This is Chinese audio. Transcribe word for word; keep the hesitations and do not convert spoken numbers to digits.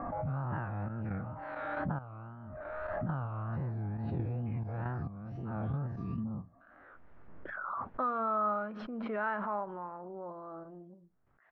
呃，兴趣爱好嘛，我